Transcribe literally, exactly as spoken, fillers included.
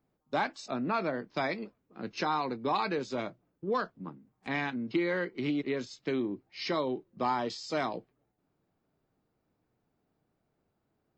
That's another thing. A child of God is a workman, and here he is to show thyself